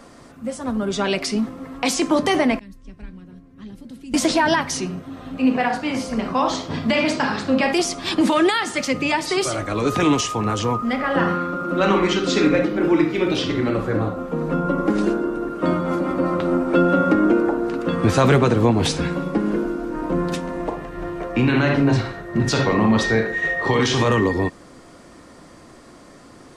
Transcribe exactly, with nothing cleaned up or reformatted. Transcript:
Δεν σε αναγνωρίζω, Αλέξη. Εσύ ποτέ δεν έκανες τέτοια πράγματα. Αλλά αυτό το Φίδης έχει αλλάξει. Την υπερασπίζεις συνεχώς, δέχεσαι τα χαστούκια της, μου φωνάζεις εξαιτίας της. Παρακαλώ, δεν θέλω να σου φωνάζω. Ναι, καλά. Αλλά νομίζω ότι είσαι λιγάκι υπερβολική με το συγκεκριμένο θέμα. Μεθαύριο παντρευόμαστε. Είναι ανάγκη να, να τσακωνόμαστε χωρίς σοβαρό λόγο.